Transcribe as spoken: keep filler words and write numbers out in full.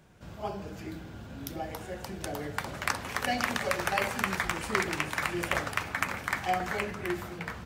on the table. You are executive director. Thank you for inviting me to the table, Mister I am very grateful.